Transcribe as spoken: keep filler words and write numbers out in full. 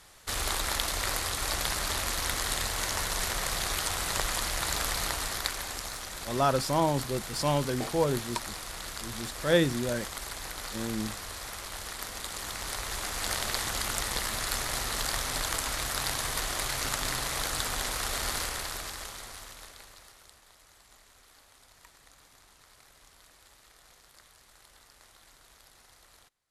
a lot of songs, but the songs they recorded is just, is just crazy, like, and